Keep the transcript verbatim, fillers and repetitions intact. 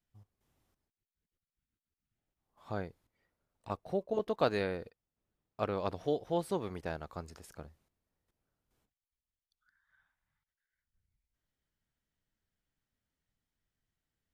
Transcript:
はい。あ、高校とかである、あの、放放送部みたいな感じですかね。